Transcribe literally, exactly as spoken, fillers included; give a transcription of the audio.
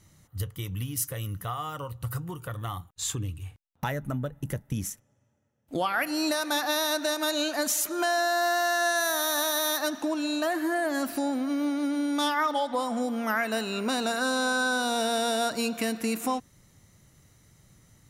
जबकि इब्लीस का इनकार और तकब्बुर करना सुनेंगे। आयत नंबर इकतीस, वअल्लम आदम अल-अस्माअ कुल्लहा थुम्मा अरदहुम अलल मलाइकति